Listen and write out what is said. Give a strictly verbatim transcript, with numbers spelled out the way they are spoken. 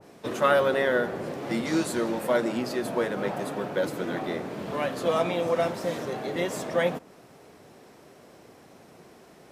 Trial and error, the user will find the easiest way to make this work best for their game. Right, so I mean what I'm saying is that it is strength